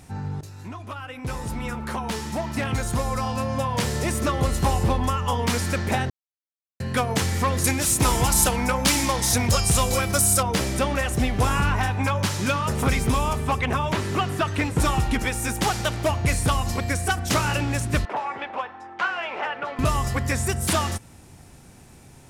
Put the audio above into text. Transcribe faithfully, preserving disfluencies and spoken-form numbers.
Nobody knows me, I'm cold. Walk down this road all alone. It's no one's fault but my own. It's the path go. Frozen in snow, I show no emotion whatsoever. So don't ask me why I have no love for these motherfucking hoes. Blood-sucking succubuses. What the fuck is up with this? I've tried in this department, but I ain't had no luck with this. It sucks.